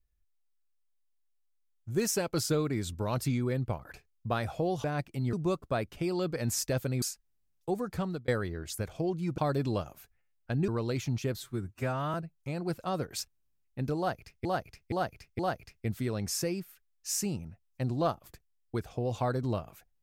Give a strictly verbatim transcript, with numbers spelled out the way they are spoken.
This episode is brought to you in part by Hold Back in Your Book by Caleb and Stephanie. Overcome the barriers that hold you parted love, a new relationships with God and with others, and delight, light, light, light in feeling safe, seen, and loved with wholehearted love.